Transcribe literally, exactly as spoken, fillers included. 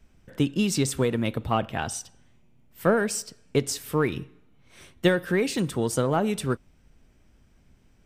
The easiest way to make a podcast. First, it's free. There are creation tools that allow you to record